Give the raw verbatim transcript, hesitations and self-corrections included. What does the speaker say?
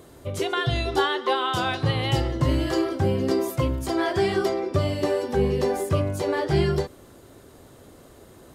To my Lou, my darling. Lou, Lou, skip to my Lou. Lou, Lou, skip to my Lou.